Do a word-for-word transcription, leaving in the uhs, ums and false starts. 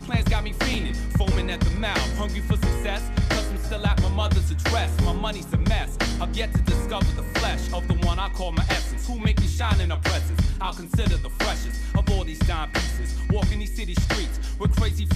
Plans got me fiending, foaming at the mouth, hungry for success. Cause I'm still at my mother's address. My money's a mess. I've yet to discover the flesh of the one I call my essence. Who make me shine in her presence? I'll consider the freshest of all these dime pieces. Walking these city streets with crazy